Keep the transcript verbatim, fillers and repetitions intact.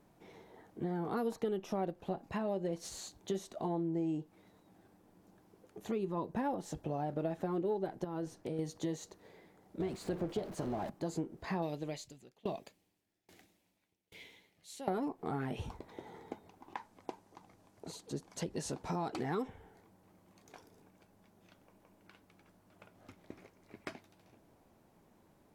Now I was going to try to power this just on the three volt power supply, but I found all that does is just makes the projector light, doesn't power the rest of the clock. So I let's just take this apart now.